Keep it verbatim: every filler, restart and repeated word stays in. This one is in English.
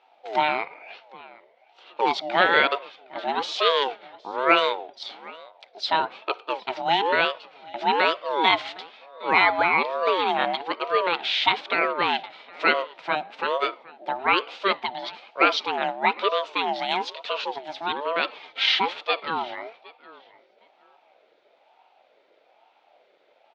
This card is receive roads. So if, if, if we make if we make left where we're leaning on, if we, if we make shift or right from from from the, the right foot that was resting on rickety things, the institutions of this world, we might shift it over.